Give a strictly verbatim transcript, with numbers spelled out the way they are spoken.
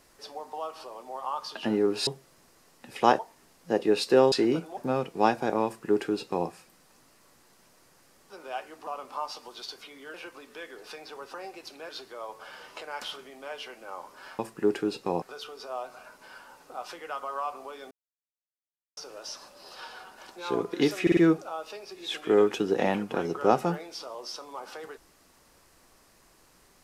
more blood flow and more oxygen. And you'll see in flight that you're still C mode, Wi-Fi off, Bluetooth off. Than that, you brought impossible just a few years bigger. Things that were framed measures ago can actually be measured now. Off, Bluetooth off. This was uh, uh, figured out by Robin Williams. Now, so if some, you, uh, you scroll to the end of the buffer, cells, some of my favorite